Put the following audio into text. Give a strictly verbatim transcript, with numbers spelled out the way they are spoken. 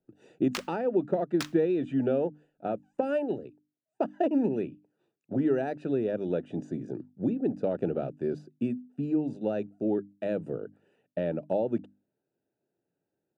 It's Iowa Caucus Day, as you know. Uh, finally, finally, we are actually at election season. We've been talking about this. It feels like forever. And all the